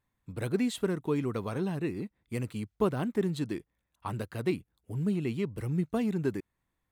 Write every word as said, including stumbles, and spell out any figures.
பிரகதீஸ்வரர் கோயிலோட வரலாறு எனக்கு இப்ப தான் தெரிஞ்சது, அந்த கதை உண்மையிலேயே பிரமிப்பா இருந்தது.